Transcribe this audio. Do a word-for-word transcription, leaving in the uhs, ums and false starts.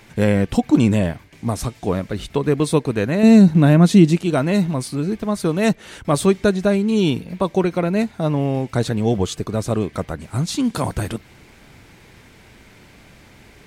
えー、特にね、まあ昨今やっぱり人手不足でね、悩ましい時期がね、まあ続いてますよね。まあそういった時代に、やっぱこれからね、あのー、会社に応募してくださる方に安心感を与える。